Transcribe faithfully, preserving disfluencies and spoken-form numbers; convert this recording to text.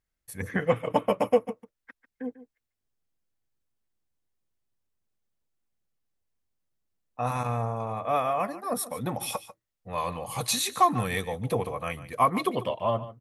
ですね。あーあ、あれなんですかでも、は、あの、はちじかんの映画を見たことがないんで、あ、見たことあ